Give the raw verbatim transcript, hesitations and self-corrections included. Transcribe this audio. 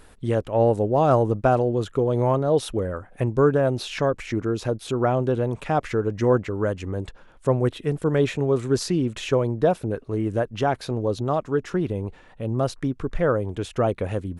Yet all the while the battle was going on elsewhere, and Berdan's sharpshooters had surrounded and captured a Georgia regiment, from which information was received showing definitely that Jackson was not retreating and must be preparing to strike a heavy